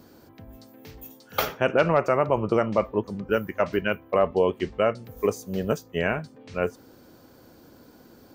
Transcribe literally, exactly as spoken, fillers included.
Headline wacana pembentukan empat puluh kementerian di Kabinet Prabowo Gibran plus minusnya. Nah,